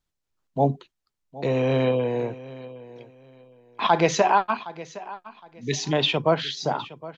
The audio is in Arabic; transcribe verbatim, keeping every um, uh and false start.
ممكن. آه، حاجة ساقعة بس ما يشربهاش ساقعة.